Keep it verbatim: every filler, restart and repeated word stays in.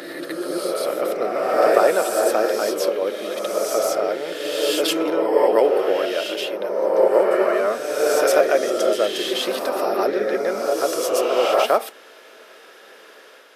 die Türen zu öffnen, die Weihnachtszeit einzuläuten, möchte man fast sagen. Das Spiel Rogue Warrior erschienen. Rogue Warrior, das hat eine interessante Geschichte. Vor allen Dingen hat es es aber geschafft,